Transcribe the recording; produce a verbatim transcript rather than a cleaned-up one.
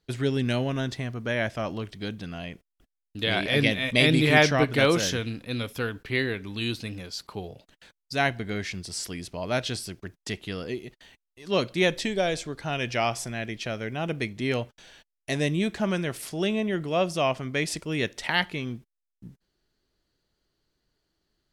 There's really no one on Tampa Bay I thought looked good tonight. Yeah, maybe, and, again, and, maybe and you had Bogosian in the third period losing his cool. Zach Bogosian's a sleazeball. That's just a ridiculous... Look, you had two guys who were kind of jostling at each other. Not a big deal. And then you come in there flinging your gloves off and basically attacking